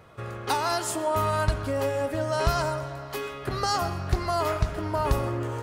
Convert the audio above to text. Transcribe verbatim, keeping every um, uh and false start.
I just wanna give you love. Come on, come on, come on.